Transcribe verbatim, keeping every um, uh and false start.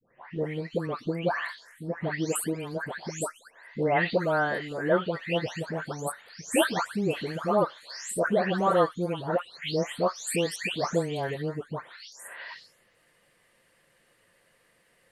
لأن أنت لما بتنجح إن إحنا نجيبك تاني وإن إحنا نحبك، ويعني أنت ما لو أنت مش ناجح إن إحنا نطلع تطلع كتير، لأن خلاص طلعنا مرة اتنين ومعرفتش ناس وقت تطلع تاني يعني نيجي تطلع.